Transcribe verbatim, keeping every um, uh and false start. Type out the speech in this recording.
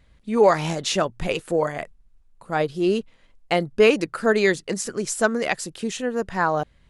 "Your head shall pay for it," cried he, and bade the courtiers instantly summon the executioner to the palace.